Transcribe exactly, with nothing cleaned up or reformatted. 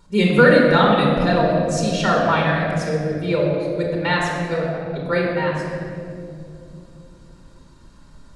The inverted dominant pedal in the C sharp minor episode revealed with the massive coda, a great massive.